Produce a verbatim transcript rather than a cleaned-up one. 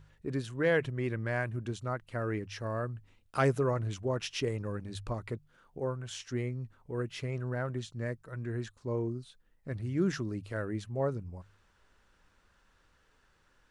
It is rare to meet a man who does not carry a charm, either on his watch chain or in his pocket, or on a string or a chain around his neck under his clothes, and he usually carries more than one.